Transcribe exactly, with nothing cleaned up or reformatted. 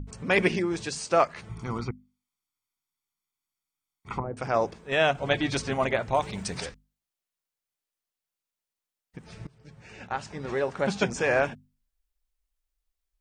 Maybe he was just stuck. It was a cry for help. Yeah, or maybe he just didn't want to get a parking ticket. Asking the real questions here.